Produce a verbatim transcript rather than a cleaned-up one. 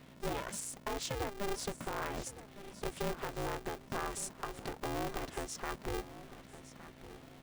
Yes, I should have been surprised if you had let that pass after all that has happened.